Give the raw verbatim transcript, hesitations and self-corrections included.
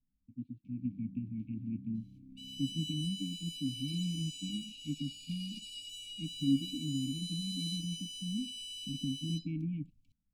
की PT PT PT इसमें क्या है कि मतलब पढ़ाई में रहते हैं एक अच्छा एक हेल्दी इन्वायरमेंट भी रेडी रह सकते हैं और कंपनी के लिए